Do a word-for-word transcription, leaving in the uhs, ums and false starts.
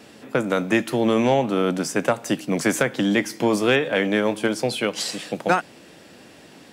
d'un détournement de, de cet article. Donc c'est ça qui l'exposerait à une éventuelle censure, si je comprends. Ben,